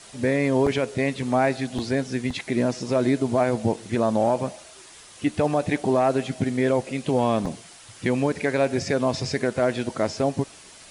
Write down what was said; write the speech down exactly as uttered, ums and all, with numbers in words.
Bem, hoje atende mais de duzentas e vinte crianças ali do bairro Vila Nova, que estão matriculadas de primeiro ao quinto ano. Tenho muito que agradecer a nossa secretária de Educação por